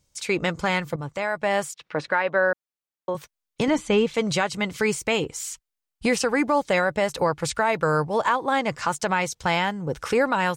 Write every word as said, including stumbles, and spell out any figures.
Treatment plan from a therapist, prescriber, in a safe and judgment-free space. Your Cerebral therapist or prescriber will outline a customized plan with clear milestones